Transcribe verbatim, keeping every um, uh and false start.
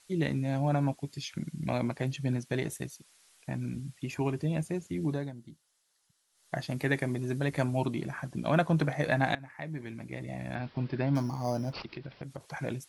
لان هو انا ما كنتش ما ما كانش بالنسبه لي اساسي. كان في شغل تاني اساسي وده جنبي. عشان كده كان بالنسبه لي كان مرضي الى حد ما، وانا كنت بحب، انا انا حابب المجال يعني. انا كنت دايما مع نفسي كده بحب افتح